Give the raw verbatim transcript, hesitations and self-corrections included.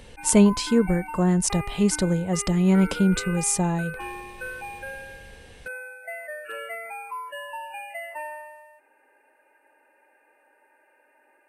Saint Hubert glanced up hastily as Diana came to his side.